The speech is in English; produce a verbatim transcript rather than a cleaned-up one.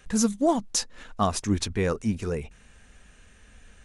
"'Tis of what?" asked Rouletabille eagerly.